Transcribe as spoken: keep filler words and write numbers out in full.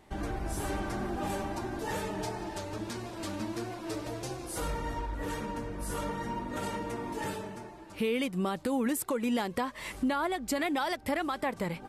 ಹೇಳಿದ ಮಾತು ಉಳಿಸ್ಕೊಳ್ಳಿಲ್ಲ ಅಂತ ನಾಲ್ಕು ಜನ ನಾಲ್ಕು ತರ ಮಾತಾಡ್ತಾರೆ.